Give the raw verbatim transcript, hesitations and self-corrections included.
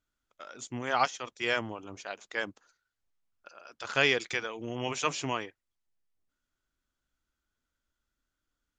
اسمه ايه، عشر ايام ولا مش عارف كام. تخيل كده، وما بيشربش ميه.